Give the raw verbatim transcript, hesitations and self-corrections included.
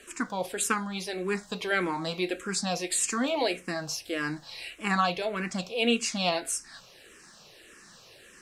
comfortable for some reason with the Dremel. Maybe the person has extremely thin skin and I don't want to take any chance